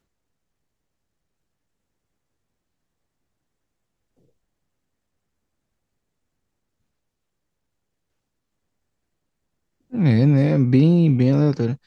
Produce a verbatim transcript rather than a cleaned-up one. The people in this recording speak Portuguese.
É, né? Bem, bem aleatório.